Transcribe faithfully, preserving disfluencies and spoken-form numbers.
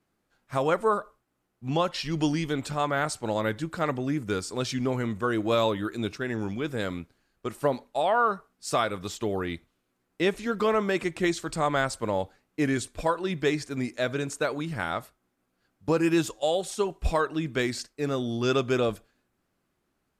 However much you believe in Tom Aspinall, and I do kind of believe this, unless you know him very well, you're in the training room with him, but from our side of the story, if you're going to make a case for Tom Aspinall, it is partly based in the evidence that we have, but it is also partly based in a little bit of